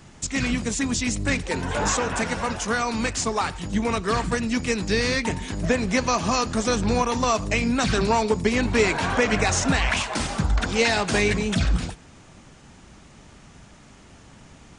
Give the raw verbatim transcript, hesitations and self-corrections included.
Skinny, you can see what she's thinking. So take it from Trail Mix-a-Lot. You want a girlfriend you can dig? Then give a hug, cause there's more to love. Ain't nothing wrong with being big. Baby got snacks. Yeah, baby.